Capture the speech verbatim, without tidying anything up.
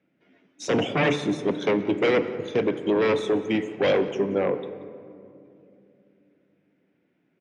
Some horses would have developed a habit the loss of weave while drawn out.